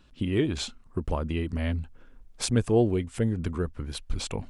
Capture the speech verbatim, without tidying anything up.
"He is," replied the ape-man. Smith Oldwig fingered the grip of his pistol.